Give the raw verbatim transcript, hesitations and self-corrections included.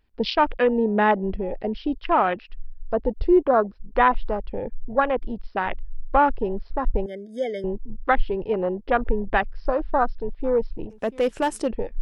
The shot only maddened her, and she charged, but the two dogs dashed at her, one at each side, barking, snapping, and yelling, rushing in and jumping back so fast and furiously that they flustered her.